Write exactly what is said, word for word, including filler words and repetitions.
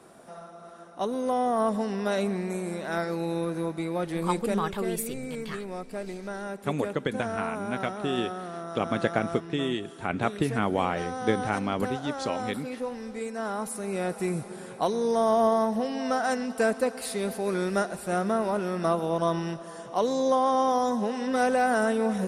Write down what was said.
ของคุณหมอทวีสินกันค่ะทั้งหมดก็เป็นทหารนะครับที่กลับมาจากการฝึกที่ฐานทัพที่ฮาวายเดินทางมาวันที่ยี่สิบสองเห็นอัลลอฮุมมะอันตะตักชิฟุลมะซะมะวัลมัฆรัมอัลลอฮุมมะลายุฮ